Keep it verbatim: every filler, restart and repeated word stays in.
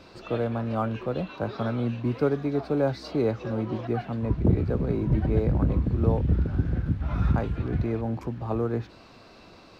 করে মানে অন করে। তো এখন আমি ভিতরের দিকে চলে আসছি, এখন ওই দিক দিয়ে সামনে পেরিয়ে যাব। এইদিকে অনেকগুলো হাই কোয়ালিটি এবং খুব ভালো রেস্ট